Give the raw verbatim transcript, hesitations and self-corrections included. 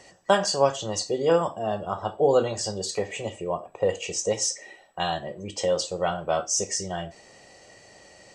Thanks for watching this video. Um, I'll have all the links in the description if you want to purchase this, and it retails for around about sixty-nine dollars.